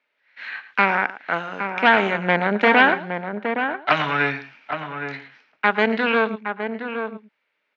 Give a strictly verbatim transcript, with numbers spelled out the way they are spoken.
A Kája Menandera. Ahoj, ahoj. A Vendulum, a Vendulum.